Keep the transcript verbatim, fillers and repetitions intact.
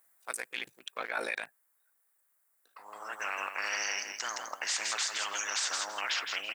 fazer aquele food com a galera. Oh, legal. É, então, esse negócio de organização eu acho bem